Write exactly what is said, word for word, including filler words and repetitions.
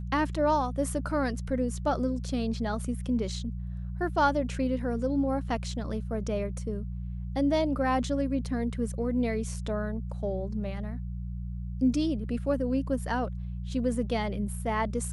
After all, this occurrence produced but little change in Elsie's condition. Her father treated her a little more affectionately for a day or two, and then gradually returned to his ordinary stern, cold manner. Indeed, before the week was out, she was again in sad disgust